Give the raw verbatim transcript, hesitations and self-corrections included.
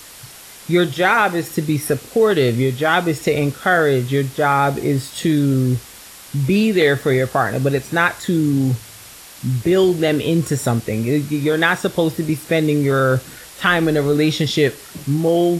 Your job is to be supportive. Your job is to encourage. Your job is to be there for your partner, but it's not to build them into something. You're not supposed to be spending your time in a relationship mold